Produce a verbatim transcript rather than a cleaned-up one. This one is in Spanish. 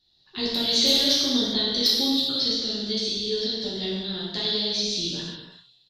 Al parecer los comandantes púnicos estaban decididos a entablar una batalla decisiva.